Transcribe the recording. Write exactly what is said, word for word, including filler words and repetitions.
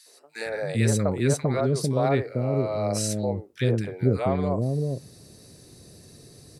Ne, ne, jesam, jesam radio stvari uh, svom prijatelju nedavno.